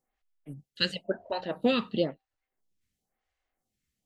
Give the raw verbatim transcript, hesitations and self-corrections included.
Fazer por conta própria?